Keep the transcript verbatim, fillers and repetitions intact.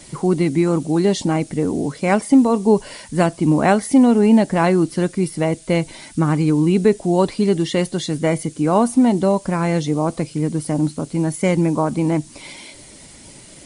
Hudi Bior guljaš najpre u Helsingborgu, zatim u Elsinoru i na kraju u crkvi Svete Marije u Libeku od hiljadu šessto šezdeset osme do kraja života hiljadu sedamsto sedme. godine.